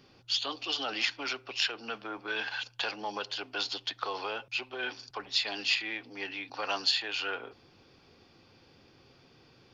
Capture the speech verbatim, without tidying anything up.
Stąd uznaliśmy, że potrzebne byłyby termometry bezdotykowe, żeby policjanci mieli gwarancję, że